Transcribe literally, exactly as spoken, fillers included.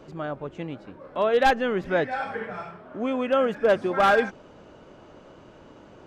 It's my opportunity. Oh, he doesn't respect. We we don't respect you, but if